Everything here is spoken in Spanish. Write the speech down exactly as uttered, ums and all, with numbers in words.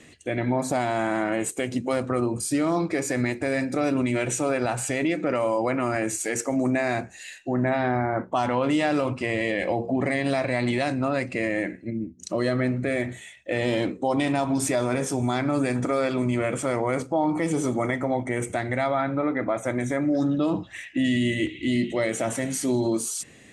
Tenemos a este equipo de producción que se mete dentro del universo de la serie, pero bueno, es, es como una, una parodia a lo que ocurre en la realidad, ¿no? De que mm, obviamente eh, ponen a buceadores humanos dentro del universo de Bob Esponja y se supone como que están grabando lo que pasa en ese mundo y, y pues hacen sus